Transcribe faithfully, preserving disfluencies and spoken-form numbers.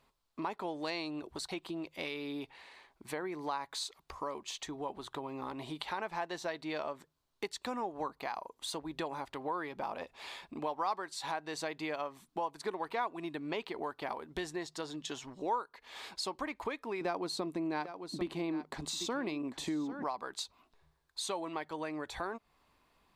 Michael Lang was taking a very lax approach to what was going on. He kind of had this idea of, it's going to work out, so we don't have to worry about it. Well, Roberts had this idea of, well, if it's going to work out, we need to make it work out. Business doesn't just work. So pretty quickly, that was something that, that was something became that concerning became to concerning. Roberts. So when Michael Lang returned,